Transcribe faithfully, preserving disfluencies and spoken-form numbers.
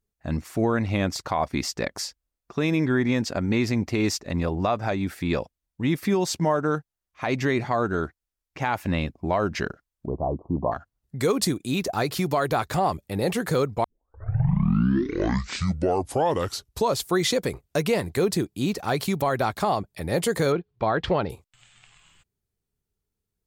and four enhanced coffee sticks. Clean ingredients, amazing taste, and you'll love how you feel. Refuel smarter, hydrate harder, caffeinate larger with I Q Bar. Go to eat I Q bar dot com and enter code BAR. I Q Bar products plus free shipping. Again, go to eat I Q bar dot com and enter code B A R twenty.